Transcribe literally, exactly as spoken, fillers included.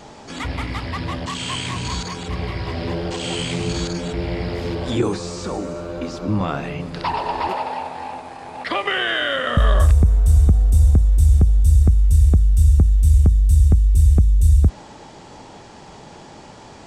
Your soul is mine. Come here!